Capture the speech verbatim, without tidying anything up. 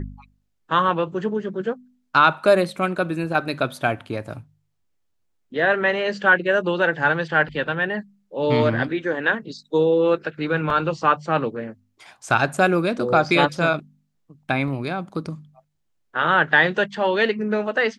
हाँ हाँ, ब- पूछो पूछो पूछो। आपका रेस्टोरेंट का बिजनेस आपने कब स्टार्ट किया था? यार मैंने स्टार्ट किया था दो हज़ार अठारह में स्टार्ट किया था मैंने। हम्म और हम्म। अभी जो है ना इसको तकरीबन मान लो सात साल हो गए हैं। सात साल हो गए तो तो काफी सात साल। अच्छा टाइम हो गया आपको तो। हाँ टाइम तो अच्छा हो गया, लेकिन तुम्हें पता है